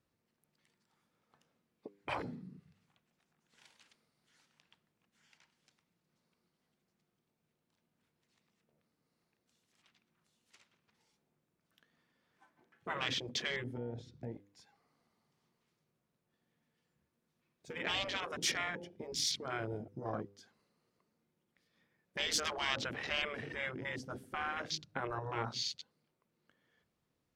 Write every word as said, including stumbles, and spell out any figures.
Revelation two, verse eight. To the angel of the church in Smyrna write, these are the words of him who is the first and the last,